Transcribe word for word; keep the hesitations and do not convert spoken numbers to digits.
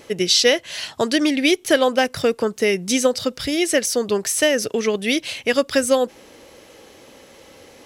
des déchets. En deux mille huit, Landacre comptait dix entreprises. Elles sont donc seize aujourd'hui et représentent